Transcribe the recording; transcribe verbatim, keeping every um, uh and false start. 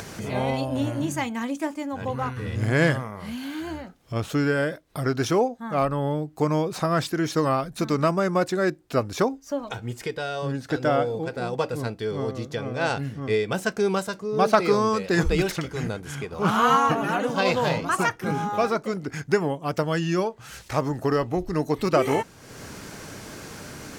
にさいなりたての子が、ねえー、それであれでしょ、はい、あのこの探してる人がちょっと名前間違えてたんでしょ、そうあ見つけた見つけた方、小畑さんというおじいちゃんが、うんうんえー、まさくんまさくんって呼んで、本当はよしきくんなんですけどあなるほど、はいはい、まさくんまさくんってでも頭いいよ、多分これは僕のことだろ